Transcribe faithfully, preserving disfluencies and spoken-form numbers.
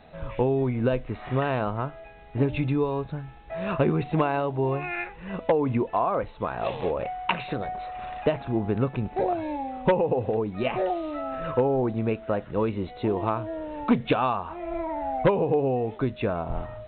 Oh, you like to smile, huh? Is that what you do all the time? Are you a smile boy? Oh, you are a smile boy. Excellent. That's what we've been looking for. Oh, yes. Oh, you make like noises too, huh? Good job. Oh, good job.